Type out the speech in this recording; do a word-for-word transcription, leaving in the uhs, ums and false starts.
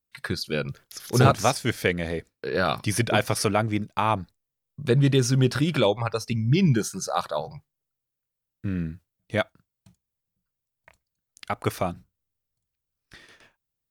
geküsst werden. Und hat was für Fänge, hey. Ja. Die sind einfach so lang wie ein Arm. Wenn wir der Symmetrie glauben, hat das Ding mindestens acht Augen. Hm. Ja. Abgefahren.